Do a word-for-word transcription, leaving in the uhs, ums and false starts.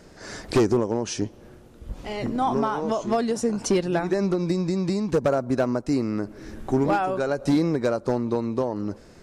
Che tu la conosci? Eh, no, non ma vo voglio sentirla. Din din din din te parabita matin, culumitu wow. Galatin, galaton don don.